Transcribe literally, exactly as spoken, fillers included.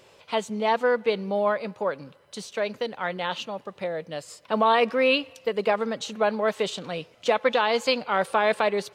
has never been more important to strengthen our national preparedness. And while I agree that the government should run more efficiently, jeopardizing our firefighters'